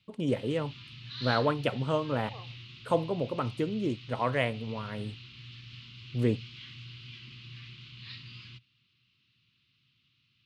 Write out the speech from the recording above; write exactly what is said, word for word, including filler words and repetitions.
như vậy hông? Và quan trọng hơn là không có một cái bằng chứng gì rõ ràng ngoài việc